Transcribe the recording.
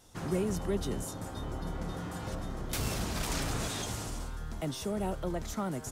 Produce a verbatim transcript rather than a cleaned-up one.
raise bridges, and short out electronics